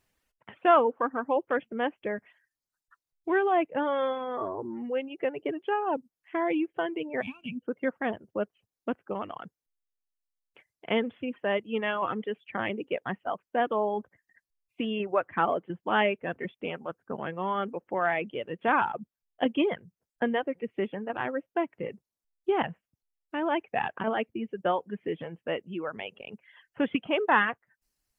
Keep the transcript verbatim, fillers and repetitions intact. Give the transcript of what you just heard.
So, for her whole first semester, we're like, "Um, when you gonna get a job? How are you funding your outings with your friends? What's what's going on?" And she said, "You know, I'm just trying to get myself settled, see what college is like, understand what's going on before I get a job." Again, another decision that I respected. Yes, I like that. I like these adult decisions that you are making. So she came back.